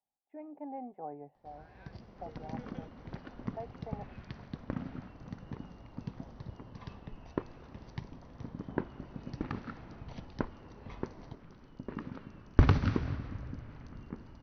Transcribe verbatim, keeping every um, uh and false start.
"Drink and enjoy yourself," said Jasper, focusing a